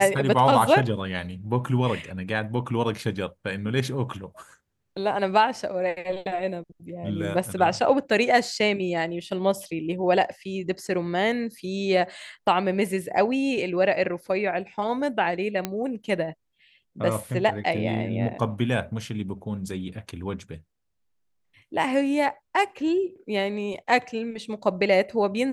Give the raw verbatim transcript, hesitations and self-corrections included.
تسحبي بعوض على بتهزر؟ شجرة، يعني باكل ورق، أنا قاعد باكل ورق شجر، فإنه ليش أكله؟ لا انا بعشق ورق العنب يعني، لا بس لا. بعشقه بالطريقه الشامي يعني مش المصري، اللي هو لا فيه دبس رمان، فيه طعم مزز قوي، الورق الرفيع الحامض عليه ليمون كده. آه بس فهمت لا عليك، يعني المقبلات مش اللي بيكون زي أكل وجبة. لا هي اكل يعني، اكل مش مقبلات، هو